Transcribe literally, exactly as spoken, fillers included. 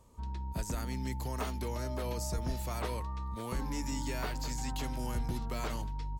از زمین میکنم دائم به آسمون فرار، مهم نی دیگه هر چیزی که مهم بود برام.